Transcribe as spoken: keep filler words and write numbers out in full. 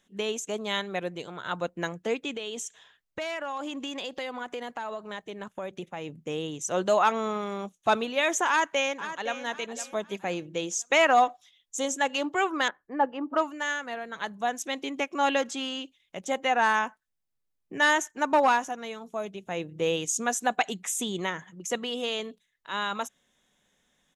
days, ganyan. Meron ding umaabot ng thirty days. Pero hindi na ito yung mga tinatawag natin na forty-five days. Although ang familiar sa atin, ang alam natin is forty-five days. Pero since nag-improve na, nag-improve na, meron ng advancement in technology, et cetera, na nabawasan na yung forty-five days. Mas napaiksi na. Ibig sabihin, uh, mas